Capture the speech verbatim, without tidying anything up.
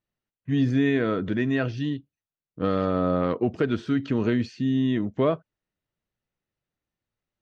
puiser euh, de l'énergie euh, auprès de ceux qui ont réussi ou quoi.